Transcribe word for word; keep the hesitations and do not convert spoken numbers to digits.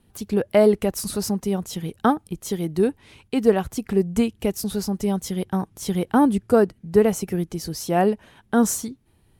l'article L quatre cent soixante et un tiret un et tiret deux et de l'article D quatre cent soixante et un tiret un tiret un du Code de la sécurité sociale, ainsi